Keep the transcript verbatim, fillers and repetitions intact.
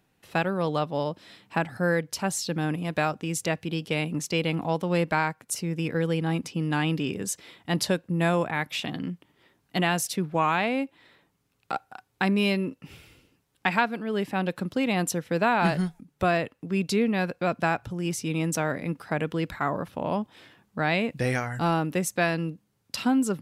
federal level had heard testimony about these deputy gangs dating all the way back to the early nineteen nineties and took no action. And as to why, I mean, I haven't really found a complete answer for that, mm-hmm. but we do know that, that police unions are incredibly powerful, right? They are. Um, they spend tons of